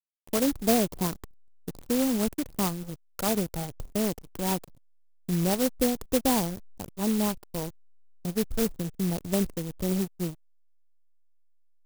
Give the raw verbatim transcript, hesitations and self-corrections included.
According to their account, the tree on which it hung was guarded by a terrible dragon, who never failed to devour, at one mouthful, every person who might venture within his reach.